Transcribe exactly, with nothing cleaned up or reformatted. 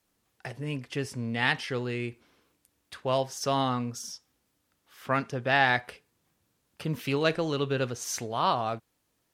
I think just naturally twelve songs front to back can feel like a little bit of a slog.